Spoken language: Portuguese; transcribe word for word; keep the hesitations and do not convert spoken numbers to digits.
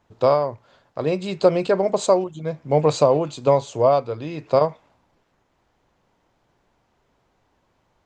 tal. Além de também que é bom pra saúde, né? Bom pra saúde, se dá uma suada ali e tal.